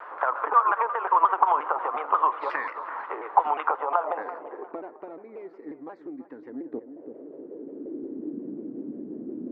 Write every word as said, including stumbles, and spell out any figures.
Pero la gente le conoce como distanciamiento social, sí. eh, comunicacionalmente. Para, para mí es, es más un distanciamiento.